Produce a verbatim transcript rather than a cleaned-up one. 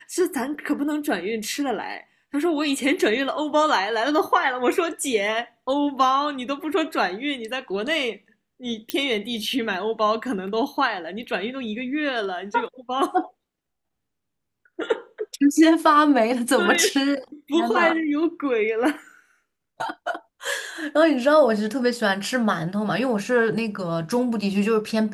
这咱可不能转运吃的来。他说我以前转运了欧包来，来了都坏了。我说姐，欧包你都不说转运，你在国内你偏远地区买欧包可能都坏了，你转运都一个月了，你这个欧包直接发霉了，怎么吃？不坏是有鬼了。然后你知道我其实特别喜欢吃馒头嘛，因为我是那个中部地区，就是偏